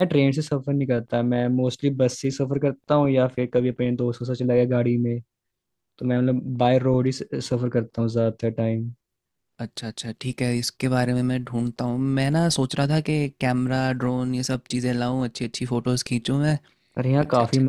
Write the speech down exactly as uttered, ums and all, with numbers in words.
मैं ट्रेन से सफर नहीं करता, मैं मोस्टली बस से सफर करता हूँ, या फिर कभी अपने दोस्तों के साथ चला गया गाड़ी में। तो मैं मतलब बाय रोड ही स- सफर करता हूँ ज्यादातर टाइम। अच्छा अच्छा, ठीक है, इसके बारे में मैं ढूंढता हूँ। मैं ना सोच रहा था कि कैमरा ड्रोन ये सब चीज़ें लाऊं, अच्छी अच्छी फ़ोटोज़ खींचूं मैं। अरे यहाँ अच्छे काफी अच्छे